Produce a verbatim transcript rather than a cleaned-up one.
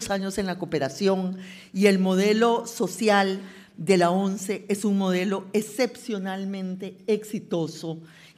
años en la cooperación y el modelo social de la ONCE es un modelo excepcionalmente exitoso